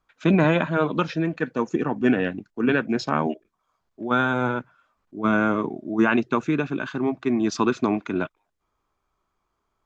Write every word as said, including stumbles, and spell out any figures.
في النهاية احنا ما نقدرش ننكر توفيق ربنا، يعني كلنا بنسعى و... و... و... ويعني التوفيق ده في الآخر ممكن يصادفنا، ممكن لا.